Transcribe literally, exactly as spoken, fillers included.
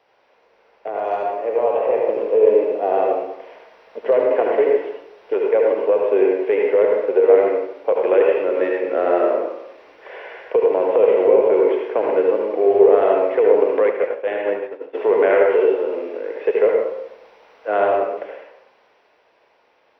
Uh, it either happens in um, drug countries, because governments love to feed drugs to their own population and then uh, put them on social welfare, which is communism, or um, kill them and break up families and destroy marriages, and et cetera. Um,